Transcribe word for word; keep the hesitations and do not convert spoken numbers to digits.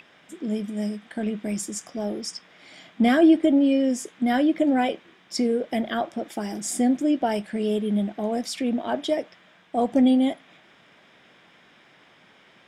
leave the curly braces closed. Now you can use, now you can write to an output file simply by creating an OFStream object, opening it,